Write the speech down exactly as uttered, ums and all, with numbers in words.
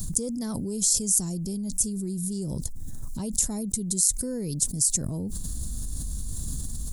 did not wish his identity revealed. I tried to discourage Mister O.